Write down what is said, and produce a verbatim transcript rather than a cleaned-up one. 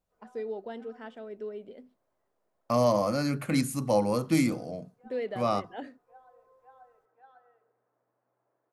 所以我关注他稍微多一点。哦，那就是克里斯保罗的队友对的，对是吧？的。